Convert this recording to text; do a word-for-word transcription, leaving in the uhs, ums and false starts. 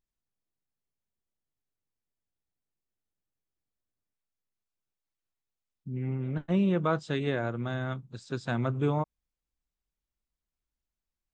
हम्म, नहीं ये बात सही है यार, मैं इससे सहमत भी हूँ।